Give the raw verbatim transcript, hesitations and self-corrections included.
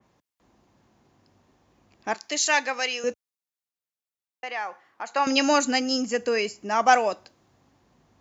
Артыша говорил и повторял. А что мне можно ниндзя, то есть наоборот?